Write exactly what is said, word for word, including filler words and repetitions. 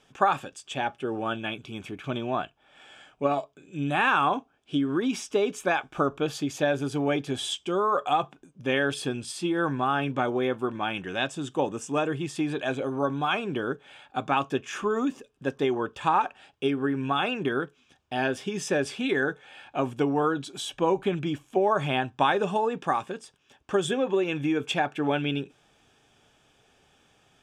Prophets, chapter one, nineteen through twenty-one. Well, now he restates that purpose, he says, as a way to stir up their sincere mind by way of reminder. That's his goal. This letter, he sees it as a reminder about the truth that they were taught, a reminder, as he says here, of the words spoken beforehand by the holy prophets, presumably in view of chapter one, meaning